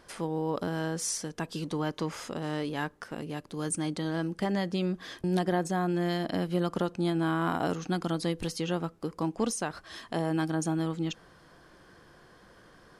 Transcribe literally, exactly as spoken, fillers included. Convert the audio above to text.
z takich duetów jak, jak duet z Nigelem Kennedym, nagradzany wielokrotnie na różnego rodzaju prestiżowych konkursach, nagradzany również